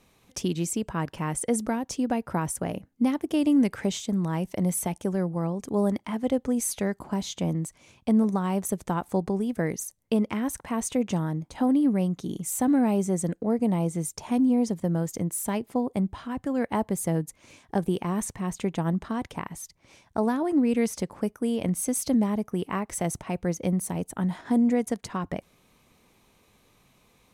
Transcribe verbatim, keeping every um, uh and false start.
T G C Podcast is brought to you by Crossway. Navigating the Christian life in a secular world will inevitably stir questions in the lives of thoughtful believers. In Ask Pastor John, Tony Reinke summarizes and organizes ten years of the most insightful and popular episodes of the Ask Pastor John podcast, allowing readers to quickly and systematically access Piper's insights on hundreds of topics.